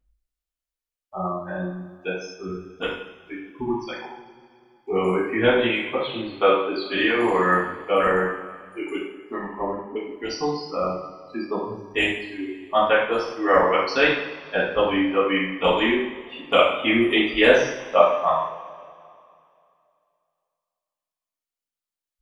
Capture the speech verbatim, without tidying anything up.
um, and that's the that's the cooling cycle. So if you have any questions about this video or about our liquid thermochromic liquid crystals, uh, please don't hesitate to contact us through our website at w w w dot q a t s dot com.